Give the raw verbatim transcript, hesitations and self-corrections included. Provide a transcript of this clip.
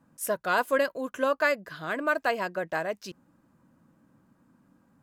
सकाळफुडें उठलों काय घाण मारता ह्या गटाराची.